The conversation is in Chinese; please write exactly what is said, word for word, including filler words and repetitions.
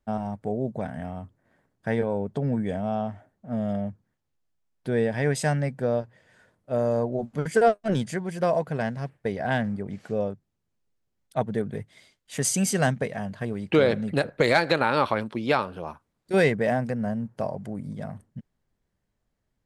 啊、博物馆呀、还有动物园啊，嗯，对，还有像那个，呃，我不知道你知不知道奥克兰它北岸有一个，啊，不对不对，是新西兰北岸，它有一个对，那那个，北岸跟南岸好像不一样，是吧？对，北岸跟南岛不一样。